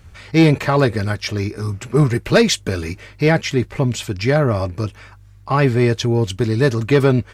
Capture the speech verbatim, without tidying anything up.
Ian Callaghan, actually, who, who replaced Billy, he actually plumps for Gerard, but I veer towards Billy Liddell, given